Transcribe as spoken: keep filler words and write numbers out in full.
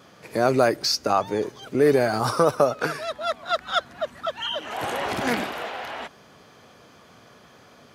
Yeah, I'm like, stop it. Lay down.